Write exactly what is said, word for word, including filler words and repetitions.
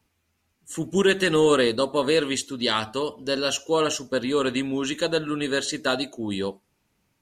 Fu pure tenore, dopo avervi studiato, della Scuola Superiore di Musica dell'Università di Cuyo.